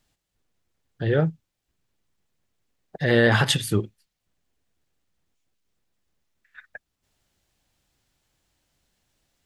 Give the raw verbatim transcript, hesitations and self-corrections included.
ايوه. آه حتشبسوت.